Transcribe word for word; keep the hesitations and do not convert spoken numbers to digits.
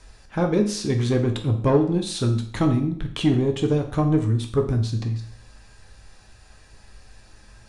Habits exhibit a boldness and cunning peculiar to their carnivorous propensities.